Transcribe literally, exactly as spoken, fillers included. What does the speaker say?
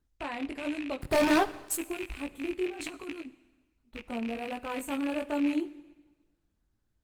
Pant घालून बघताना चुकून फाटली ती माझ्याकडून. दुकानदाराला काय सांगणार आता मी?